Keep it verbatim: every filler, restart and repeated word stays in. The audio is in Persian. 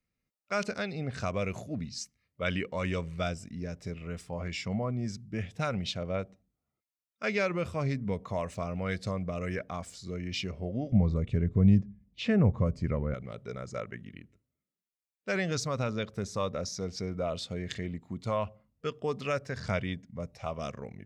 قطعاً این خبر خوبی است، ولی آیا وضعیت رفاه شما نیز بهتر می شود؟ اگر بخواهید با کارفرمایتان برای افزایش حقوق مذاکره کنید، چه نکاتی را باید مد نظر بگیرید؟ در این قسمت از اقتصاد از سلسله درس‌های خیلی کوتاه به قدرت خرید و تورم می‌پردازیم.